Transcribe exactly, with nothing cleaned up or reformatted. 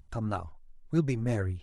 Come now, we'll be merry.